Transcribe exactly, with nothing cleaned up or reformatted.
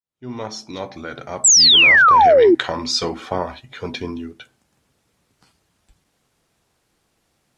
"You must not let up even after having come so far," he continued.